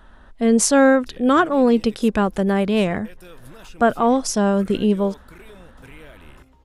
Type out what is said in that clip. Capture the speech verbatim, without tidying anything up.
and served not only to keep out the night air, but also the evil